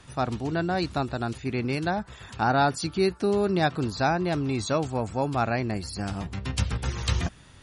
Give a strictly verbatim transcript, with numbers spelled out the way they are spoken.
farimbonana hitantana ny firenena arahantsika eto ny akon'izany amin'izao vaovao maraina izao.